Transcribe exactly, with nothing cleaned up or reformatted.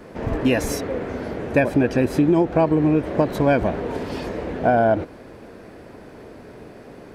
Yes, definitely. I see no problem with it whatsoever. Uh,